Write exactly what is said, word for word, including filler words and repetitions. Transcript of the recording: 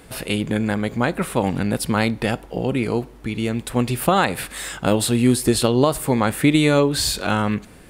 a dynamic microphone, and that's my D A B Audio P D M twenty-five. I also use this a lot for my videos. Um,